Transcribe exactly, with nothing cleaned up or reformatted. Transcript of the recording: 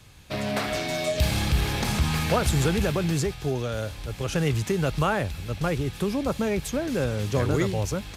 Ouais, si vous avez de la bonne musique pour euh, notre prochain invité, notre mère. Notre mère qui est toujours notre mère actuelle, Jordan, oui. En passant.